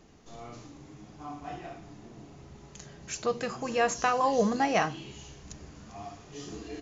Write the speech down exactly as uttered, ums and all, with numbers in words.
что ты хуя стала умная